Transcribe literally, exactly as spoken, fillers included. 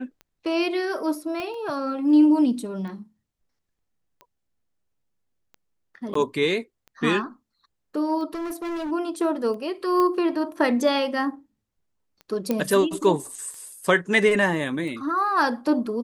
फिर उसमें अ, नींबू निचोड़ना है। हेलो। ओके। फिर? हाँ, तो तुम उसमें नींबू निचोड़ दोगे तो फिर दूध फट जाएगा। तो अच्छा, जैसे ही उसको वो, फटने देना है हमें? हाँ, तो दूध